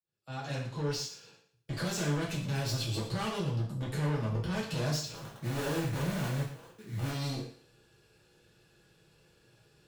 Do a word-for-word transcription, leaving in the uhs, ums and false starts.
Uh, and of course, because I recognized this was a problem and we covered on the podcast, Roy Byrne, the